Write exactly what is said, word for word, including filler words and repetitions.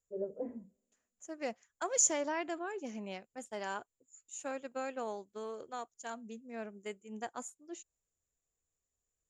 Tabii ama şeyler de var ya hani mesela şöyle böyle oldu ne yapacağım bilmiyorum dediğinde aslında